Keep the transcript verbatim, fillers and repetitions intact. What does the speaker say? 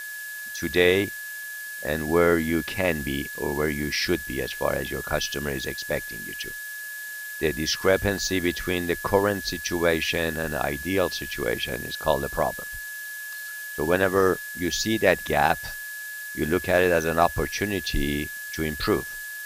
today and where you can be or where you should be as far as your customer is expecting you to. The discrepancy between the current situation and the ideal situation is called a problem. So whenever you see that gap, you look at it as an opportunity to improve.